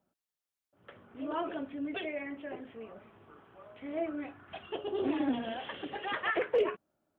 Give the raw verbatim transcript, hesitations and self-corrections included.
Welcome to Mister Aaron Jones Wheels. Today we're